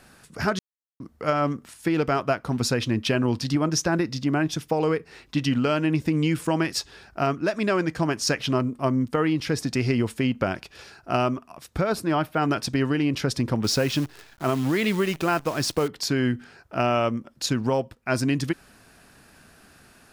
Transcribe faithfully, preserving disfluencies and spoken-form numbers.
How did you um, feel about that conversation in general? Did you understand it? Did you manage to follow it? Did you learn anything new from it? Um, let me know in the comments section. I'm, I'm very interested to hear your feedback. Um, personally, I found that to be a really interesting conversation, and I'm really, really glad that I spoke to um, to Rob as an individual.